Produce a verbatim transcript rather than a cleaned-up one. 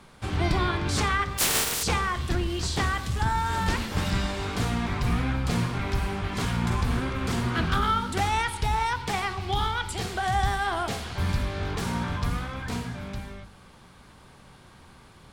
One shot, two shot, three shot floor. I'm all dressed up and wanting more.